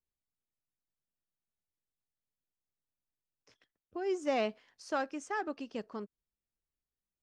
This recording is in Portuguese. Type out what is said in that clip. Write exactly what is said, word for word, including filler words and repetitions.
Pois é, só que sabe o que que acontece?